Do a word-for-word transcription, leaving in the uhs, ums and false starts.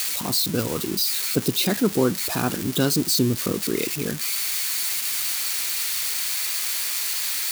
possibilities, but the checkerboard pattern doesn't seem appropriate here.